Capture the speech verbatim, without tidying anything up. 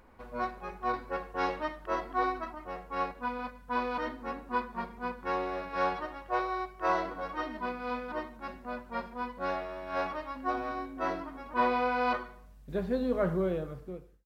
C'est assez dur à jouer, hein, parce que